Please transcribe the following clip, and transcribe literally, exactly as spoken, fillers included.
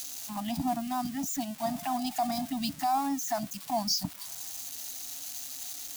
Morales Hernández se encuentra únicamente ubicado en Santiponce.